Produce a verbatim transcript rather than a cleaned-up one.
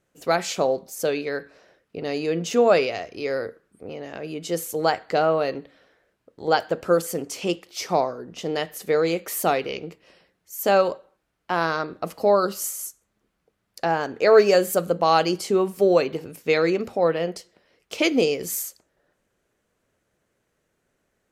threshold. So you're, you know, you enjoy it. You're, you know, you just let go and let the person take charge. And that's very exciting. So, um, of course, um, areas of the body to avoid, very important. Kidneys.